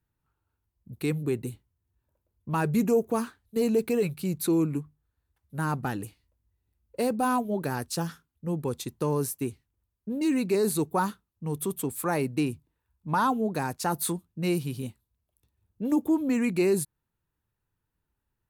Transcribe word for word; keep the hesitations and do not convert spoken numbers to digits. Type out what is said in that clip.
nke mgbede ma bidokwa n'elekere nke itoolu n'abalị ebe anwụ ga-acha n'ụbọchị Tọzdee. Mmiri ga-ezokwa n'ụtụtụ Fraịdee ma anwụ ga-achatụ n'ehihie. Nnukwu mmiri ga-ezo